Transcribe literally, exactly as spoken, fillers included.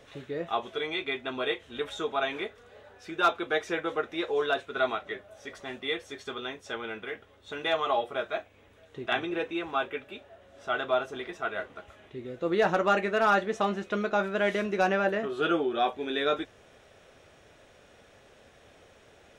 ठीक है। आप उतरेंगे गेट नंबर एक, लिफ्ट से ऊपर आएंगे, सीधा आपके बैक साइड पे पड़ती है old Lajpatrai market, six ninety eight six double nine seven hundred. Sunday हमारा ऑफ रहता है, टाइमिंग रहती है मार्केट की साढ़े बारह से लेके साढ़े आठ तक। ठीक है। तो भैया हर बार की तरह आज भी साउंड सिस्टम में काफी वैरायटी हम दिखाने वाले हैं। तो जरूर आपको मिलेगा भी